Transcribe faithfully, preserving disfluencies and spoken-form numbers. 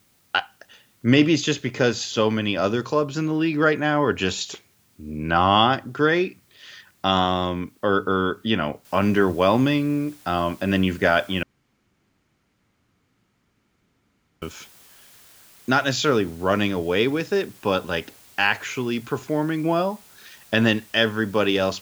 I, maybe it's just because so many other clubs in the league right now are just not great. Um, or, or, you know, underwhelming. Um, and then you've got, you know, not necessarily running away with it, but like actually performing well. And then everybody else